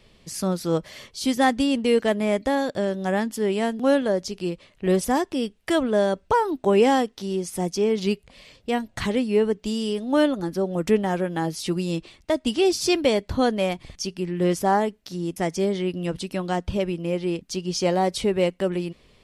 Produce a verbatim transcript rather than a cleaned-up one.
so so Shuzadi in the Canada, Naranzu Yan Wella Jiki, Lusaki, Gubla, Bangoyaki, Saje, Yang Kari Yuvati, Wellanzo, Modernarana, Shui, that the Shimbe Tone, Jiki Lusaki, Saje, Yobjikonga, Tabineri, Jiki Shella, Chube, Goblin.